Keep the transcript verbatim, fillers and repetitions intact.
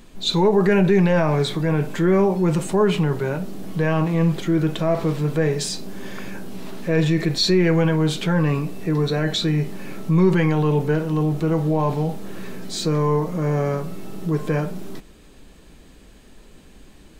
So what we're going to do now is we're going to drill with the Forstner bit down in through the top of the vase. As you could see, when it was turning, it was actually moving a little bit, a little bit of wobble. So uh, with that